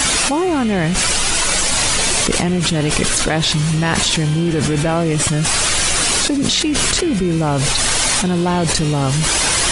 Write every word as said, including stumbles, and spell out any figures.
Why on earth? The energetic expression matched her mood of rebelliousness. Shouldn't she too be loved and allowed to love?